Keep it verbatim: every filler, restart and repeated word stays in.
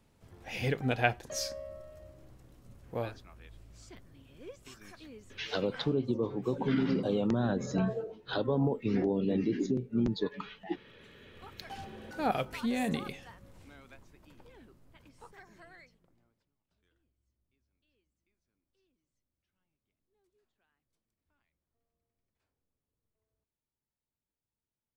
I hate it when that happens. Well, abaturage bavuga ko muri aya mazi habamo ingona ndetse n'inzoka. Ah, peony.